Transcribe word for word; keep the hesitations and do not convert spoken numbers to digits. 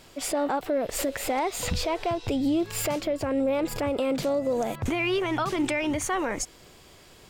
yourself up for success? Check out the youth centers on Ramstein and Vogelit. They're even open during the summers.